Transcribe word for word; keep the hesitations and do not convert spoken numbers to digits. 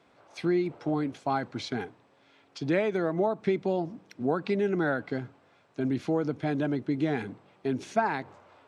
three point five percent. Today, there are more people working in America than before the pandemic began. In fact,